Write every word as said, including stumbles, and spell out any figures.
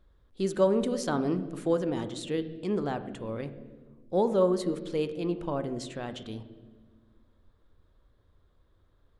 He is going to summon before the magistrate in the laboratory all those who have played any part in this tragedy.